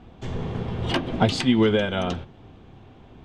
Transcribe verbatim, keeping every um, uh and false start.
I see where that uh,